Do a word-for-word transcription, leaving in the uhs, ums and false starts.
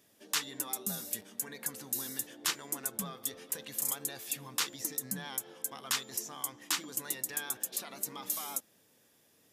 Girl, you know I love you. When it comes to women, put no one above you. Thank you for my nephew, I'm babysitting now. While I made this song, he was laying down. Shout out to my father.